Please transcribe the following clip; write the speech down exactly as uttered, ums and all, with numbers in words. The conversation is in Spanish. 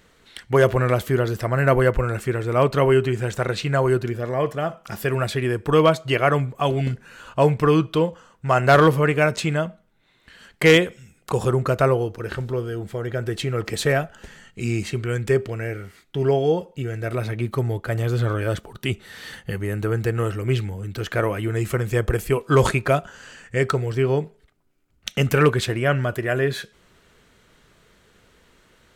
voy a poner las fibras de esta manera, voy a poner las fibras de la otra, voy a utilizar esta resina, voy a utilizar la otra, hacer una serie de pruebas, llegar a un, a un, a un producto, mandarlo a fabricar a China, que coger un catálogo, por ejemplo, de un fabricante chino, el que sea, y simplemente poner tu logo y venderlas aquí como cañas desarrolladas por ti. Evidentemente no es lo mismo. Entonces, claro, hay una diferencia de precio lógica, eh, como os digo, entre lo que serían materiales